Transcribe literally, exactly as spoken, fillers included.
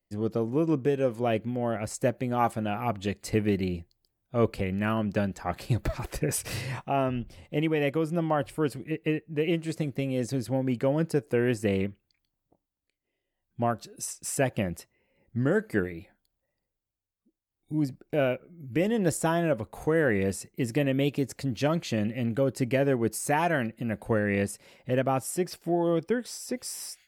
with a little bit of like more a stepping off and an objectivity. Okay, now I'm done talking about this. Um, anyway, that goes into March first. It, it, the interesting thing is, is when we go into Thursday, March second, Mercury, who's uh, been in the sign of Aquarius, is going to make its conjunction and go together with Saturn in Aquarius at about six four six